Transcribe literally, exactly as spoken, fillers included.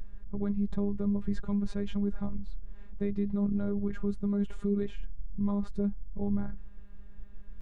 But when he told them of his conversation with Hans, they did not know which was the most foolish, master or man.